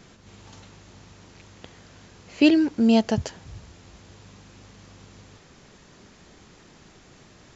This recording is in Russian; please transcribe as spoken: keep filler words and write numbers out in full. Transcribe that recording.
фильм метод